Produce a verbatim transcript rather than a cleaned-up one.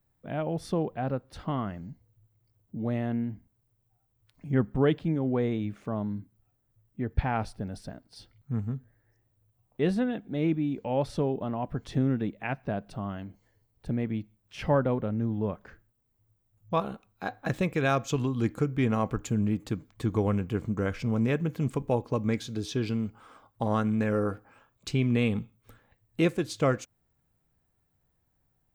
also at a time when you're breaking away from your past in a sense. Mm-hmm. Isn't it maybe also an opportunity at that time to maybe chart out a new look? Well, I, I think it absolutely could be an opportunity to, to go in a different direction. When the Edmonton Football Club makes a decision on their team name, if it starts